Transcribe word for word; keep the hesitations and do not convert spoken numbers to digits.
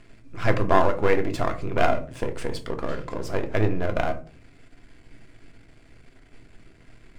hyperbolic way to be talking about fake Facebook articles. I, I didn't know that.